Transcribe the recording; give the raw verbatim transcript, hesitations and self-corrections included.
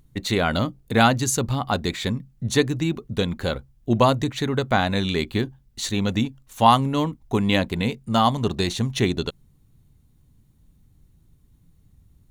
ാണ് രാജ്യസഭാ അധ്യക്ഷൻ ജഗദീപ് ധൻഖർ ഉപാധ്യക്ഷരുടെ പാനലിലേക്ക് ശ്രീമതി ഫാങ്നോൺ കൊന്യാക്കിനെ നാമനിർദ്ദേശം ചെയ്തത്.